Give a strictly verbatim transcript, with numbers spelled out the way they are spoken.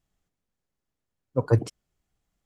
ปกติ